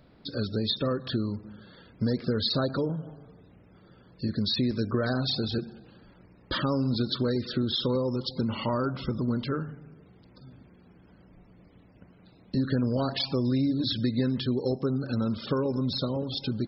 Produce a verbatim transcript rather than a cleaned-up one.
As they start to make their cycle, you can see the grass as it pounds its way through soil that's been hard for the winter. You can watch the leaves begin to open and unfurl themselves to